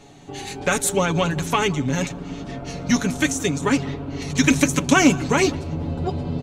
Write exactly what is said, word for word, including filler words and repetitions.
That's why I wanted to find you, man. You can fix things, right? You can fix the plane, right?